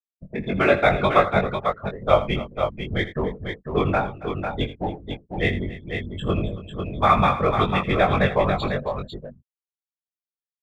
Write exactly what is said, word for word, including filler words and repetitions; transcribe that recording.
ସେତେବେଳେ ତାଙ୍କ ପାଖରେ ପାଖରେ ଟପି ଟପି ପେଟୁ ପେଟୁ ଟୁନା ଟୁନା ଟିପୁ ଟିପୁ ଲେଲି ଲେଲି ଝୁନି ଝୁନି ମାମା ପ୍ରଭୃତି ପିଲାମାନେ ପହଞ୍ଚିଲେ ପହଞ୍ଚିଲେ।